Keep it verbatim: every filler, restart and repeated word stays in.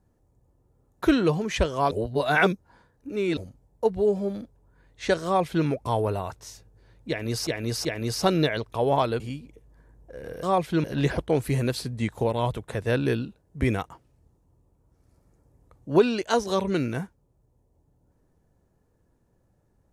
كلهم شغال. أبو أعم نيلهم أبوهم شغال في المقاولات، يعني يعني يعني يصنع القوالب شغال في اللي يحطون فيها نفس الديكورات وكذا للبناء. واللي أصغر منه